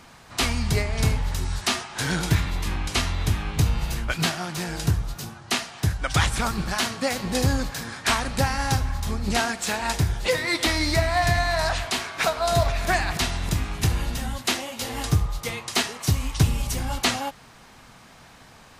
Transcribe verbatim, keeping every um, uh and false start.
너는 너 봐선 안 되는 아름다운 여자이기에